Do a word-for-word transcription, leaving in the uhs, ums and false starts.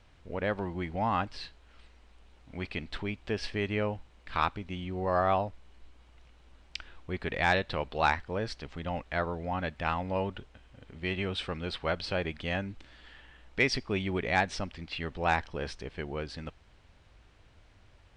whatever we want. We can tweet this video, copy the U R L. We could add it to a blacklist if we don't ever want to download videos from this website again. Basically, you would add something to your blacklist if it was in the